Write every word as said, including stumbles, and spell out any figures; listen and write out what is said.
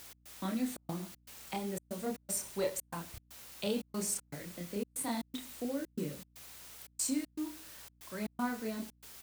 on your phone, and the Silver Post whips up a postcard that they send for you to Grandma or Grandpa